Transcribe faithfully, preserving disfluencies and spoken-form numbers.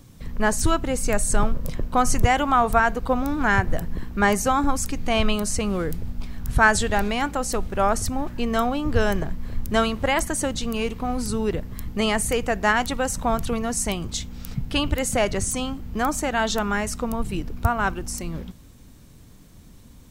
Na sua apreciação, considera o malvado como um nada, mas honra os que temem o Senhor. Faz juramento ao seu próximo e não o engana. Não empresta seu dinheiro com usura, nem aceita dádivas contra o inocente. Quem procede assim não será jamais comovido. Palavra do Senhor.